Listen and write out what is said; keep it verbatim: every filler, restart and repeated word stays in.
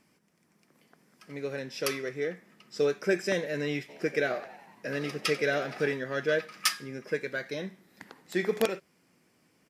Let me go ahead and show you right here. So it clicks in and then you click it out. And then you can take it out and put it in your hard drive and you can click it back in. So you can put a